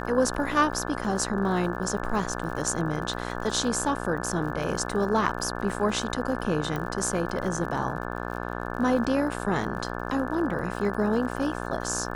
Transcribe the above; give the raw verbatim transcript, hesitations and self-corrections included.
It was perhaps because her mind was oppressed with this image that she suffered some days to elapse before she took occasion to say to Isabel, "My dear friend, I wonder if you're growing faithless.